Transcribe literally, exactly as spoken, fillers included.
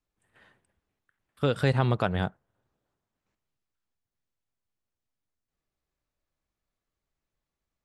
เคยเคยทำมาก่อนไหมครับ